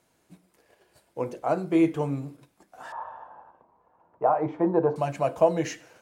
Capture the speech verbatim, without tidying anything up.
Und Anbetung, ja, ich finde das manchmal komisch,